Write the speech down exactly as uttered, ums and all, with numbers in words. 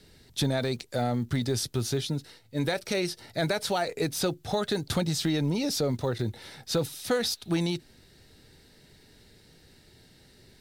genetic um, predispositions. In that case, and that's why it's so important, twenty-three and me is so important. So first we need